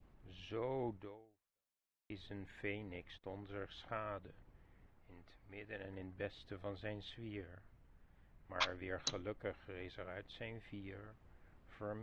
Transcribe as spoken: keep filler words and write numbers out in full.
Zo doof is een Phoenix zonder schade, in het midden en in het beste van zijn zwier, maar weer gelukkiger is er uit zijn vier, vermeld